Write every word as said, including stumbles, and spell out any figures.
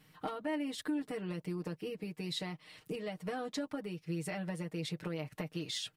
A bel- és külterületi utak építése, illetve a csapadékvíz elvezetési projektek is.